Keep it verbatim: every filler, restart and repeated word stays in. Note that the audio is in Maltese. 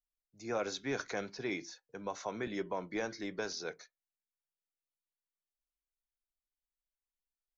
Djar sbieħ kemm trid, imma familji b'ambjent li jbeżżgħek.